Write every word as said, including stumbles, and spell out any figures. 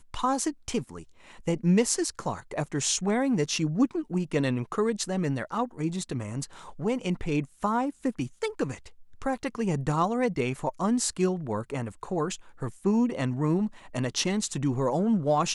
positively that Missus Clark, after swearing that she wouldn't weaken and encourage them in their outrageous demands, went and paid five fifty. Think of it! Practically a dollar a day for unskilled work and, of course, her food and room and a chance to do her own washing